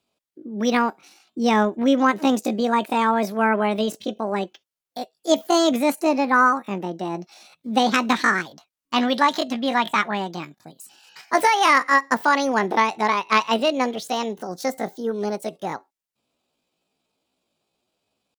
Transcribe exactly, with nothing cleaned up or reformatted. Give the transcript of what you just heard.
We don't, you know, we want things to be like they always were, where these people, like, if they existed at all, and they did, they had to hide. And we'd like it to be like that way again, please. I'll tell you a, a funny one that I that I, I didn't understand until just a few minutes ago.